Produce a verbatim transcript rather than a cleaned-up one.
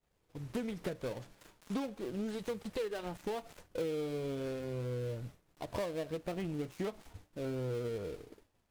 deux mille quatorze. Donc nous étions quittés la dernière fois euh, après avoir réparé une voiture. Euh,